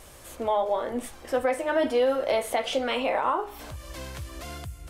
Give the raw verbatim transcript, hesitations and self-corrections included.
small ones. So first thing I'm gonna do is section my hair off.